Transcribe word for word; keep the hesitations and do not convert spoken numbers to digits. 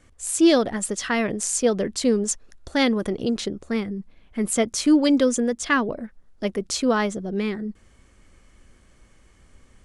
sealed as the tyrants sealed their tombs, planned with an ancient plan, and set two windows in the tower, like the two eyes of a man.